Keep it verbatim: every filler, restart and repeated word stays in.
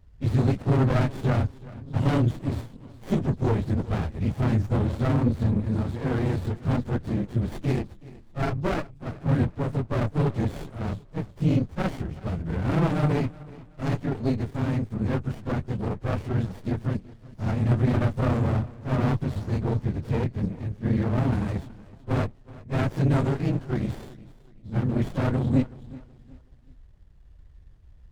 He's the elite quarterback. Uh, Mahomes is super poised in the pocket. He finds those zones and, and those areas of comfort to, to escape. Uh, but according to Pro Football Focus, uh, fifteen pressures by the Bears. I don't know how they accurately define from their perspective what a pressure is. It's different uh, in every N F L uh, front office as they go through the tape and, and through your own eyes. But that's another increase. Remember, we started week